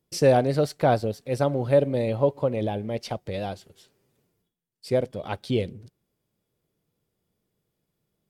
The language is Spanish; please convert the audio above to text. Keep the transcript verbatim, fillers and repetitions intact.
se dan esos casos, esa mujer me dejó con el alma hecha pedazos, ¿cierto? ¿A quién?